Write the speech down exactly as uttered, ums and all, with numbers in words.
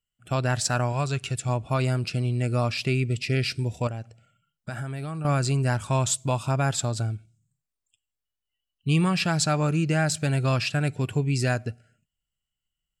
تا در سرآغاز کتاب‌هایم چنین نگاشته‌ای به چشم بخورد و همگان را از این درخواست با خبر سازم. نیما شهسواری دست به نگاشتن کتبی زد